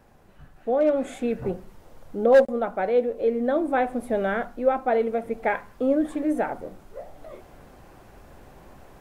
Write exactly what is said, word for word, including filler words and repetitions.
ponha um chip novo no aparelho, ele não vai funcionar e o aparelho vai ficar inutilizável.